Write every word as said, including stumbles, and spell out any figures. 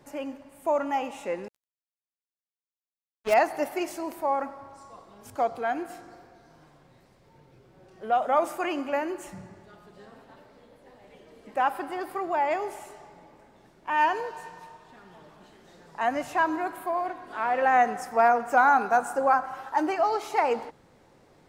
Four nations. Yes, the thistle for Scotland. Scotland. Rose for England. Daffodil. Daffodil for Wales. And? And the shamrock for Ireland. Well done. That's the one. And they all shape